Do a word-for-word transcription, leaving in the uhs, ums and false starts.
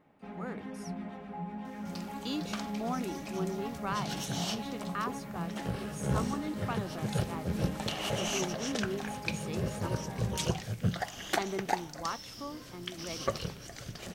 words. Each morning when we rise, we should ask God to put someone in front of us that day to whom He needs to say something, and then be watchful and ready.